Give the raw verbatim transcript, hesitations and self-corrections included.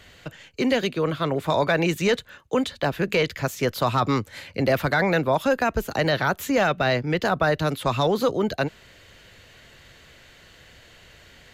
in der Region Hannover organisiert und dafür Geld kassiert zu haben. In der vergangenen Woche gab es eine Razzia bei Mitarbeitern zu Hause und an